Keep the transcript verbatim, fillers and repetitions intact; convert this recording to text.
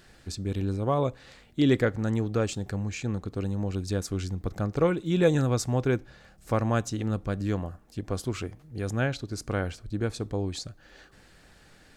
себя реализовала, или как на неудачника мужчину, который не может взять свою жизнь под контроль, или они на вас смотрят в формате именно подъема. Типа, слушай, я знаю, что ты справишься, у тебя все получится.